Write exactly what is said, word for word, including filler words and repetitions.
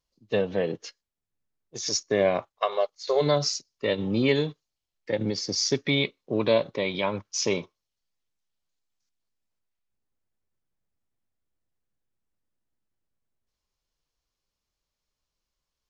der Welt? Ist es der Amazonas, der Nil, der Mississippi oder der Yangtze?